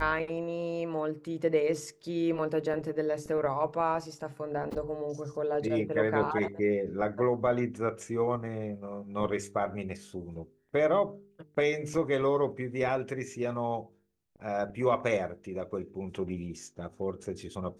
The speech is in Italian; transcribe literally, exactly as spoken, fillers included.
ucraini, molti tedeschi, molta gente dell'Est Europa, si sta fondendo comunque con la Sì, gente credo che, locale. che la globalizzazione no- non risparmi nessuno, però penso che loro più di altri siano eh, più aperti da quel punto di vista. Forse ci sono